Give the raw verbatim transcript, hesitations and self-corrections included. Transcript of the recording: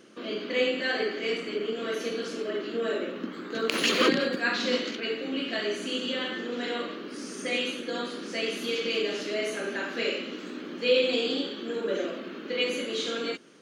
el treinta de tres de mil novecientos cincuenta y nueve, domiciliado en calle República de Siria, número seis dos seis siete de la ciudad de Santa Fe, D N I número trece millones